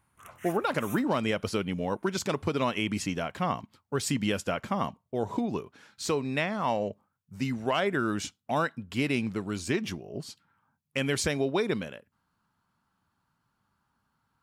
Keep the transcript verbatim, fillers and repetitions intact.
Well, we're not going to rerun the episode anymore. We're just going to put it on A B C dot com or C B S dot com or Hulu. So now the writers aren't getting the residuals, and they're saying, well, wait a minute.